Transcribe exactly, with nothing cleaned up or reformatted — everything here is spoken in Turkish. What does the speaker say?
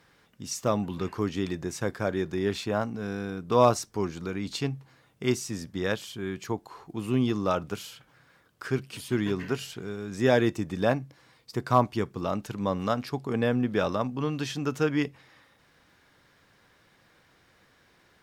İstanbul'da, Kocaeli'de, Sakarya'da yaşayan e, doğa sporcuları için eşsiz bir yer. E, çok uzun yıllardır, kırk küsür yıldır e, ziyaret edilen, işte kamp yapılan, tırmanılan çok önemli bir alan. Bunun dışında tabii